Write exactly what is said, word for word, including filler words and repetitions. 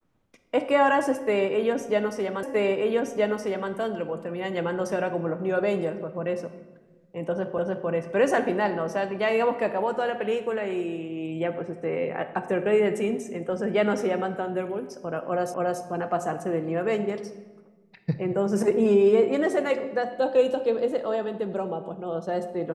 Es que ahora este, ellos ya no se llaman, este, ellos ya no se llaman Thunderbolts, terminan llamándose ahora como los New Avengers, pues por eso. Entonces, por eso es por eso. Pero es al final, ¿no? O sea, ya digamos que acabó toda la película y ya pues este, after credit scenes, entonces ya no se llaman Thunderbolts, ahora, ahora, ahora van a pasarse del New Avengers. Entonces, y, y en escena hay dos créditos que es obviamente en broma, pues no, o sea, este,